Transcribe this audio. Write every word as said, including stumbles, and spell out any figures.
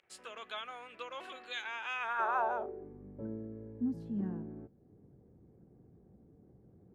ストロガノンドロフがもしや